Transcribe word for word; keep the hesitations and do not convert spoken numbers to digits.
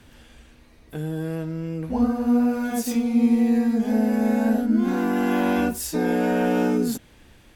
And what's in the